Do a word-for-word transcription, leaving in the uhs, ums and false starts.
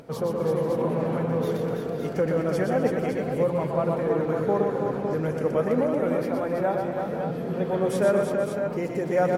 Nosotros monumentos históricos nacionales que forman parte de lo mejor de nuestro patrimonio, de esa manera reconocer que este teatro